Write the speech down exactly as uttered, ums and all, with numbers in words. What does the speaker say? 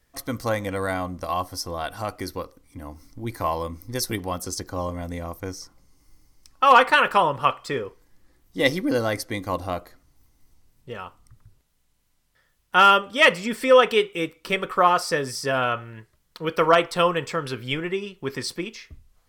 Huck's been playing it around the office a lot. Huck is what, you know, we call him. That's what he wants us to call him around the office. Oh, I kind of call him Huck, too. Yeah, he really likes being called Huck. Yeah. Um, yeah, did you feel like it, it came across as um, with the right tone in terms of unity with his speech?